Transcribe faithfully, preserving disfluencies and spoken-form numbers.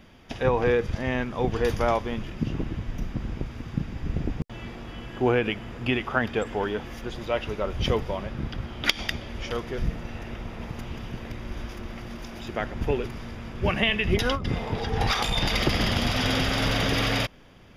L-head and overhead valve engines. Go ahead and get it cranked up for you. This has actually got a choke on it. Choke it. See if I can pull it one-handed here.